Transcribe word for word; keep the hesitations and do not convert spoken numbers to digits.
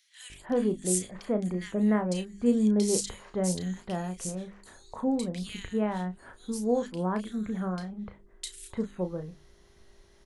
hurriedly ascended the narrow, dimly lit stone staircase, calling to Pierre, who was lagging behind, to follow.